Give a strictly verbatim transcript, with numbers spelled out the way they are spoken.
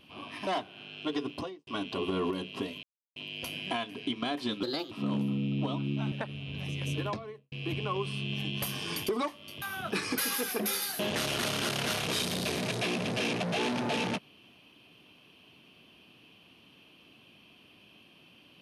Ah, look at the placement of the red thing. And imagine the length. Well, you know what? Big nose. Here we go.